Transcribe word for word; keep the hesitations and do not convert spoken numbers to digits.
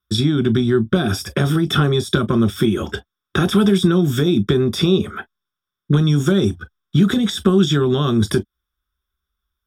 you to be your best every time you step on the field. That's why there's no vape in team. When you vape, you can expose your lungs to